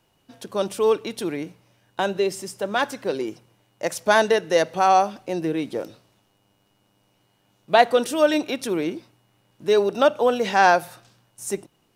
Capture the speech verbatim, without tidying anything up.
to control Ituri, and they systematically expanded their power in the region. By controlling Ituri, they would not only have significant